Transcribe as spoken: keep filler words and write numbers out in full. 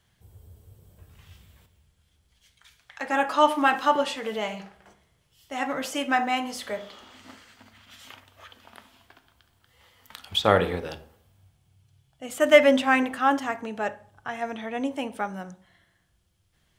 I got a call from my publisher today. They haven't received my manuscript. I'm sorry to hear that. They said they've been trying to contact me, but I haven't heard anything from them.